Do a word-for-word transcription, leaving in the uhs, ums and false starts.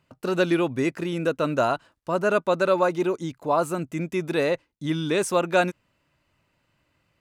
ಹತ್ರದಲ್ಲಿರೋ ಬೇಕ್ರಿಯಿಂದ ತಂದ ಪದರಪದರವಾಗಿರೋ ಈ ಕ್ವಾಸನ್ ತಿಂತಿದ್ರೆ ಇಲ್ಲೇ ಸ್ವರ್ಗ ಅನ್ಸ್